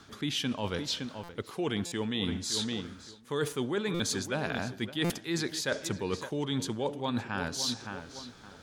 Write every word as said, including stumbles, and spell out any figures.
completion of it, according to your means. For if the willingness is there, the gift is acceptable according to what one has.